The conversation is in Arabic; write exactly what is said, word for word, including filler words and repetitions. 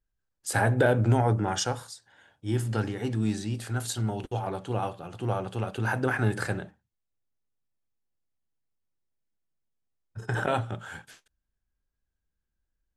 ساعات بقى بنقعد مع شخص يفضل يعيد ويزيد في نفس الموضوع على طول على طول على طول على طول, على طول لحد ما احنا نتخنق.